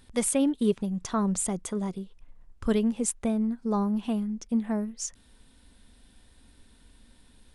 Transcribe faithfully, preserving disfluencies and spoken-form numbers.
The same evening Tom said to Letty, putting his thin, long hand in hers,